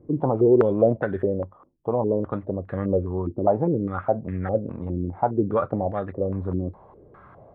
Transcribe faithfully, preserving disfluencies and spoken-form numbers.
كنت مشغول والله، انت اللي فينك؟ قلت له والله انا كنت م- كمان مشغول. طب عايزين نحد نعد- يعني نحدد وقت مع بعض كده وننزل نقعد.